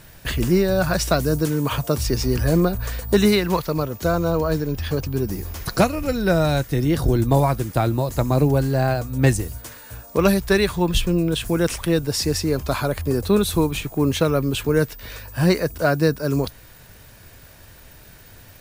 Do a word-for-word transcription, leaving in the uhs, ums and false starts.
داخلية استعدادا للمحطات السياسية الهامة اللي هي المؤتمر بتاعنا وأيضا الانتخابات البلدية. تقرر التاريخ والموعد متاع المؤتمر ولا مازال؟ والله التاريخ هو مش من شمولات القيادة السياسية متاع حركة نداء تونس، هو باش يكون إن شاء الله من شمولات هيئة أعداد المؤتمر.